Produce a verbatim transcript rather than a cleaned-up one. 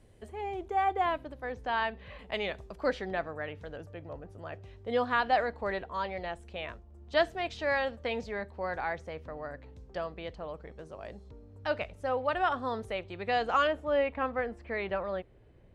Hey, Dada, for the first time. And you know, of course you're never ready for those big moments in life. Then you'll have that recorded on your Nest Cam. Just make sure the things you record are safe for work. Don't be a total creepazoid. Okay, so what about home safety? Because honestly, comfort and security don't really